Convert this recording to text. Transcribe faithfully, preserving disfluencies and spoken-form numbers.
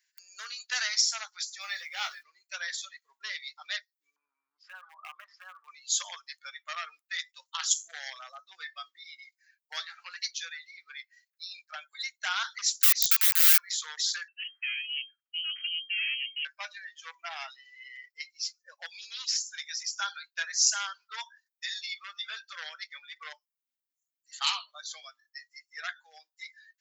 non interessa la questione legale, non interessano i problemi. A me, servono, a me servono i soldi per riparare un tetto a scuola, laddove i bambini vogliono leggere i libri in tranquillità, e spesso non ho risorse. Le pagine dei giornali e o ministri che si stanno interessando del libro di Veltroni, che è un libro di favola, insomma, di, di, di racconti,